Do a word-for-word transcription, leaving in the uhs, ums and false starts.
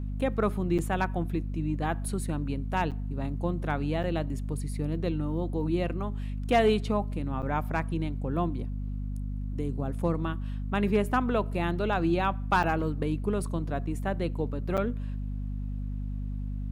que profundiza la conflictividad socioambiental y va en contravía de las disposiciones del nuevo gobierno, que ha dicho que no habrá fracking en Colombia. De igual forma, manifiestan bloqueando la vía para los vehículos contratistas de Ecopetrol